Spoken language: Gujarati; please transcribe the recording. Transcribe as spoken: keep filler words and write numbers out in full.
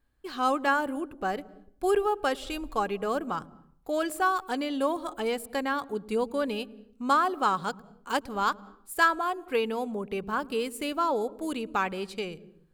હાવડા રૂટ પર પૂર્વ પશ્ચિમ કોરિડોરમાં કોલસા અને લોહ અયસ્કના ઉદ્યોગોને માલવાહક અથવા સામાન ટ્રેનો મોટેભાગે સેવાઓ પૂરી પાડે છે.